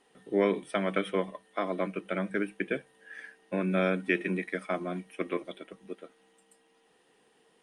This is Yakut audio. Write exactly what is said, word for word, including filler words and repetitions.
Уол саҥата суох аҕалан туттаран кэбиспитэ, уонна дьиэтин диэки хааман сурдурҕата турбута